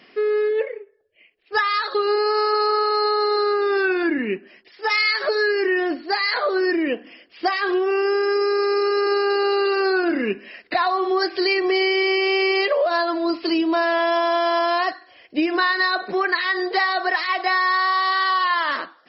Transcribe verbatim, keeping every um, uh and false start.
Sahur! Sahur! Sahur! Sahur! Kaum muslimin wal muslimat, dimanapun Anda berada,